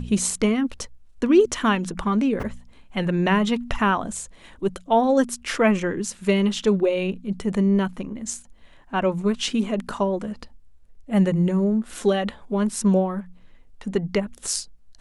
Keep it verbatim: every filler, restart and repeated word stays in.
He stamped three times upon the earth, and the magic palace, with all its treasures, vanished away into the nothingness out of which he had called it, and the gnome fled once more to the depths